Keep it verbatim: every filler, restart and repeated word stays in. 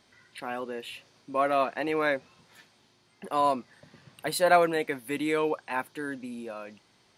childish. But uh, anyway, um, I said I would make a video after the uh,